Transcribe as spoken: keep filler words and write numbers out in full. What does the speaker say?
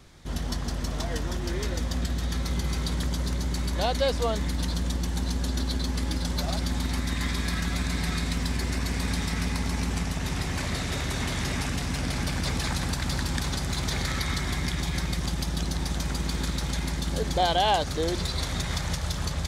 Not this one. It's badass, dude.